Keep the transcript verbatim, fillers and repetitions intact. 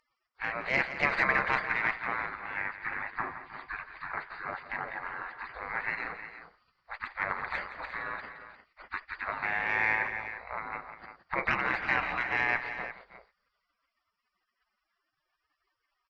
En diez a quince minutos me esto,